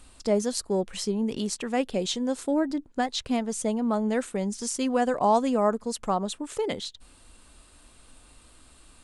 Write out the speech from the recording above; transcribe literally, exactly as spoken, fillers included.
days of school preceding the Easter vacation, the four did much canvassing among their friends to see whether all the articles promised were finished.